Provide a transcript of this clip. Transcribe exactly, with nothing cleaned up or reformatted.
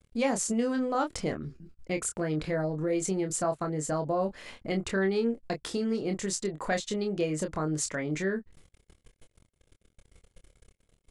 "Yes, knew and loved him," exclaimed Harold, raising himself on his elbow and turning a keenly interested, questioning gaze upon the stranger.